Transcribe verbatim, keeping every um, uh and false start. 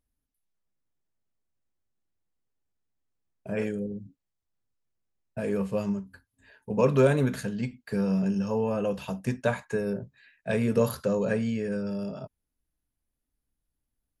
ايوه، ايوه فاهمك. وبرضه يعني بتخليك آه، اللي هو لو اتحطيت تحت آه، اي ضغط او اي